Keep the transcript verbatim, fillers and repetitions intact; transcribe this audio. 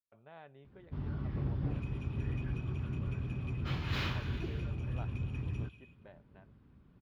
ก่อนหน้านี้ก็ยังทำระบบการติดอยู่หลักคิดแบบนั้น